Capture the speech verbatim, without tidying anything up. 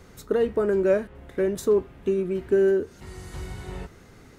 Subscribe பண்ணுங்கள் ட்ரெண்ட்ஸோ டிவிக்கு.